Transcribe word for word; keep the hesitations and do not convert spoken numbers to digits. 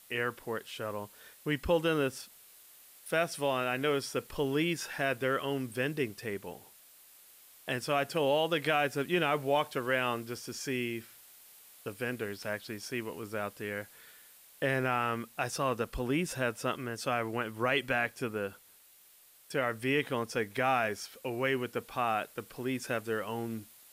airport shuttle. We pulled in this festival, and I noticed the police had their own vending table. And so I told all the guys that, you know, I walked around just to see the vendors, actually see what was out there. And um, I saw the police had something, and so I went right back to the to our vehicle and said, guys, away with the pot. The police have their own